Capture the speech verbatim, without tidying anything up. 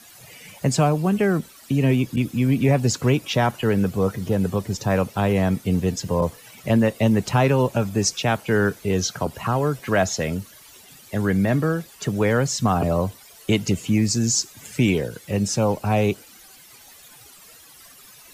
And so I wonder, you know, you, you, you have this great chapter in the book. Again, the book is titled I Am Invincible. And the, and the title of this chapter is called Power Dressing. And remember to wear a smile. It diffuses fear. And so I,